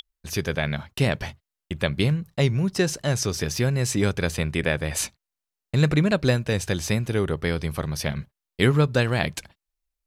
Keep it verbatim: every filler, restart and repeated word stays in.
ciudadano C E P, y también hay muchas asociaciones y otras entidades. En la primera planta está el Centro Europeo de Información, Europe Direct.